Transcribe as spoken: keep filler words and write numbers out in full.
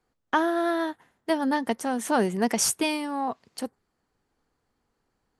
ああ、でもなんかちょ、そうですね。なんか視点をちょっ